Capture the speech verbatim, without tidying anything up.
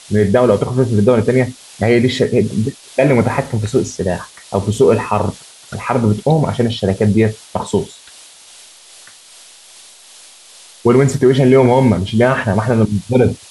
من الدوله وتاخد فلوس من الدوله الثانيه. هي دي الش... هي دي- ده اللي متحكم في سوق السلاح او في سوق الحرب. الحرب بتقوم عشان الشركات ديت مخصوص. والوين سيتويشن ليهم هم، مش لينا احنا، ما احنا اللي بنتضرب.